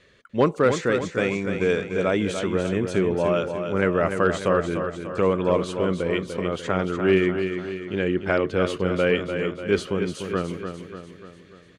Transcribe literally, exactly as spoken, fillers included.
One frustrating thing that, that I used to run into a lot whenever I first started throwing a lot of swim baits, when I was trying to rig, you know, your paddle tail swim bait, you know, this one's from